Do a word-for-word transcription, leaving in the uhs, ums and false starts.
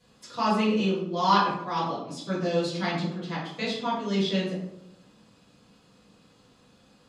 It's causing a lot of problems for those trying to protect fish populations